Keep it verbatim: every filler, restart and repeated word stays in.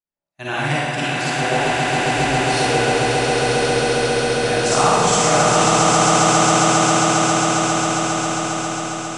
And I had